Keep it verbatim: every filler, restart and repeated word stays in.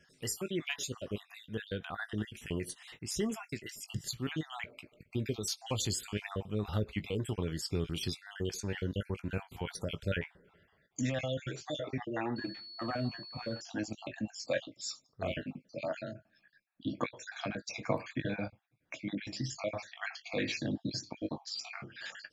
it's funny you mentioned that with the, the Ivy League thing. It's, it seems like it's, it's really like, think of the squash is something that will help you get into one of these schools, which is really something I never would have known before I started playing. Yeah, it's quite a rounded, a rounded person, isn't it, in the States? Right. And uh, you've got to kind of tick off your community stuff, your education, your sports. So